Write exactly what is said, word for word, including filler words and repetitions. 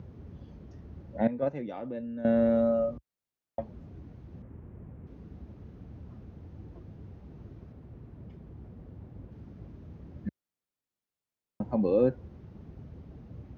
Anh có theo dõi bên uh... hôm bữa